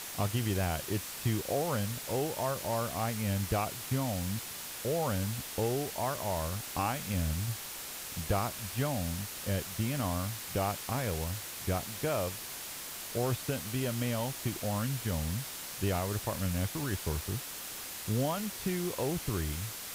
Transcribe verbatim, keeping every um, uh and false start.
I'll give you that. It's to Orrin, O R R I N dot Jones, Orrin, O R R I N dot Jones at D N R dot Iowa dot gov, or sent via mail to Orrin Jones, the Iowa Department of Natural Resources, one two oh three